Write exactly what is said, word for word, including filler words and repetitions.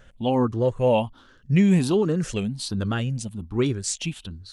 Lord Loch Awe knew his own influence in the minds of the bravest chieftains.